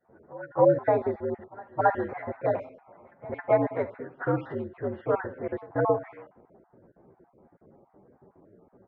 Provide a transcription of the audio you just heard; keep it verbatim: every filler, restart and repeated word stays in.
Always previously, Martin has said, it benefits crucially to ensure that there is no